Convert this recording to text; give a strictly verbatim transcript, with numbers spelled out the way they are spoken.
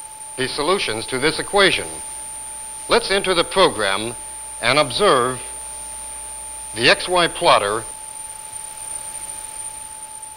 the solutions to this equation. Let's enter the program and observe the X Y plotter